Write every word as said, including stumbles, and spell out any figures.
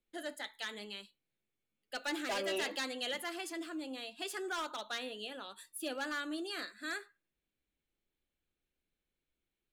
เธอจะจัดการยังไงกับปัญหานี้จะจัดการยังไงแล้วจะให้ฉันทำยังไงให้ฉันรอต่อไปอย่างเงี้ยเหรอเสียเวลาไหมเนี่ยฮะ